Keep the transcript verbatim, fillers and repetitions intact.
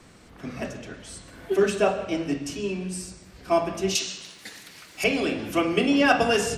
competitors. First up in the teams competition, hailing from Minneapolis,